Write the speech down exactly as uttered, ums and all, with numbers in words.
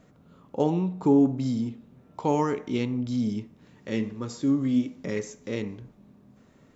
Ong Koh Bee Khor Ean Ghee and Masuri S N